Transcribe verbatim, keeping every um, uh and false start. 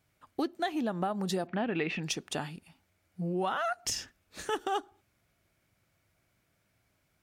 उतना ही लंबा मुझे अपना रिलेशनशिप चाहिए। व्हाट?